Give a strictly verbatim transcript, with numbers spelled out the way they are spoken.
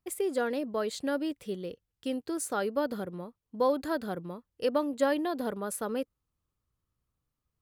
ସେ ଜଣେ ବୈଷ୍ଣବୀ ଥିଲେ, କିନ୍ତୁ ଶୈବଧର୍ମ, ବୌଦ୍ଧଧର୍ମ ଏବଂ ଜୈନଧର୍ମ ସମେତ